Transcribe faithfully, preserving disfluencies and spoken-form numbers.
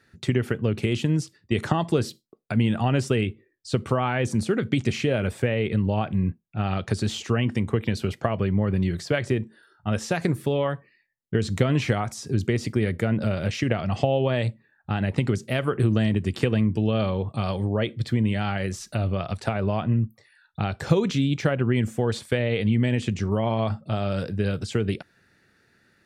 two different locations. The Accomplice, I mean, honestly, surprised and sort of beat the shit out of Faye and Lawton because uh, his strength and quickness was probably more than you expected. On the second floor, there's gunshots. It was basically a gun, uh, a shootout in a hallway. Uh, and I think it was Everett who landed the killing blow uh, right between the eyes of, uh, of Ty Lawton. Uh, Koji tried to reinforce Faye, and you managed to draw uh, the, the sort of the